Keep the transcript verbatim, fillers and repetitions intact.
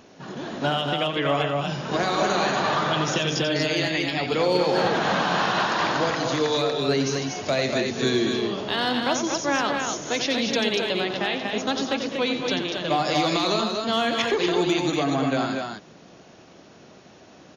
No, I think I'll be right. Well, only seventeen. Anyhow, but all. What is your least favourite food? Um, Brussels sprouts. Make sure you don't eat them, okay? As much as they can for you, don't eat them. But your mother? No. It will be a good one one day.